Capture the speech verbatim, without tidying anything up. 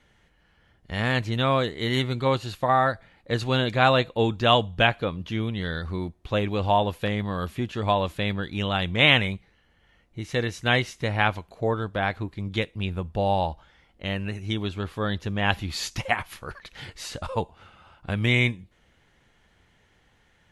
And, you know, it even goes as far as when a guy like Odell Beckham Junior, who played with Hall of Famer or future Hall of Famer Eli Manning, he said, it's nice to have a quarterback who can get me the ball. And he was referring to Matthew Stafford. So, I mean,